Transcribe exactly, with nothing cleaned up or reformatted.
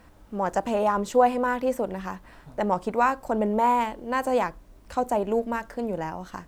หมอจะพยายามช่วยให้มากที่สุดนะคะแต่หมอคิดว่าคนเป็นแม่น่าจะอยากเข้าใจลูกมากขึ้นอยู่แล้วค่ะ